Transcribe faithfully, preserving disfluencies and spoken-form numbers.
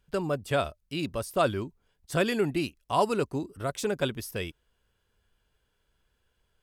మధ్య ఈ బస్తాలు చలి నుండి ఆవులకు రక్షణ కల్పిస్తాయి.